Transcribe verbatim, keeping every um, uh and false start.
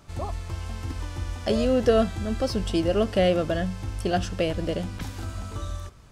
Oh. Aiuto, non posso ucciderlo, ok, va bene, ti lascio perdere.